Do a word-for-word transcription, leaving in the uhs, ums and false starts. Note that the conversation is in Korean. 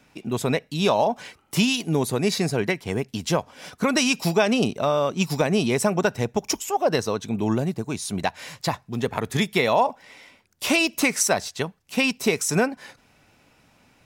노선에 이어 D 노선이 신설될 계획이죠. 그런데 이 구간이 어, 이 구간이 예상보다 대폭 축소가 돼서 지금 논란이 되고 있습니다. 자, 문제 바로 드릴게요. 케이티엑스 아시죠? 케이티엑스는